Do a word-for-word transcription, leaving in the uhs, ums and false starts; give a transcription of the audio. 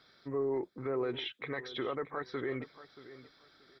Village connects to other parts of India.